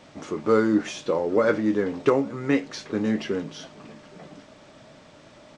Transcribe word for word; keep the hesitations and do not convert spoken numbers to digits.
for boost or whatever you're doing, don't mix the nutrients.